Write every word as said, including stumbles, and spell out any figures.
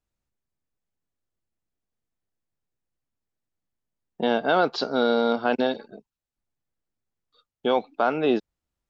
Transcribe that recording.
Ya, evet, e, hani yok, ben de izledim.